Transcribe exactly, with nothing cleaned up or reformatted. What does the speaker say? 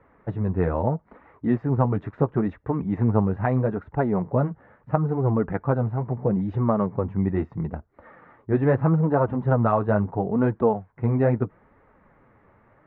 하시면 돼요. 일 승 선물 즉석조리식품, 이 승 선물 사 인 가족 스파 이용권, 삼 승 선물 백화점 상품권 이십만 원권 준비되어 있습니다. 요즘에 삼승자가 좀처럼 나오지 않고 오늘 또 굉장히 또